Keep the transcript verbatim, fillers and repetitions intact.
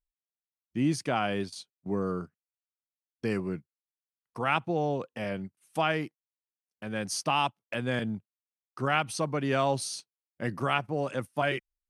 these guys were, they would grapple and fight and then stop and then grab somebody else and grapple and fight